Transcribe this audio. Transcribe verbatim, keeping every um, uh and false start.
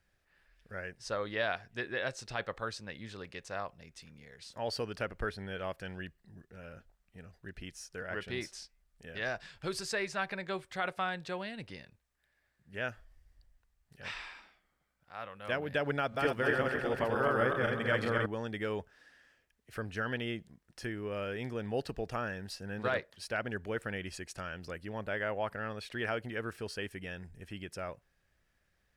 Right. So, yeah, th- that's the type of person that usually gets out in eighteen years. Also the type of person that often, re- uh, you know, repeats their actions. Repeats. Yeah. Yeah. Who's to say he's not going to go try to find Joanne again? Yeah. Yeah. I don't know. That man. would that would not feel very comfortable if I were her, right? Yeah, I think the guy just got to be willing to go from Germany to uh, England multiple times and end right. up stabbing your boyfriend eighty-six times. Like, you want that guy walking around on the street? How can you ever feel safe again if he gets out?